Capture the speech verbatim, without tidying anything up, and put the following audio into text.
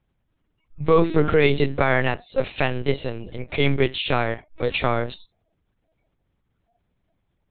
Both were created baronets of Fen Ditton in Cambridgeshire by Charles.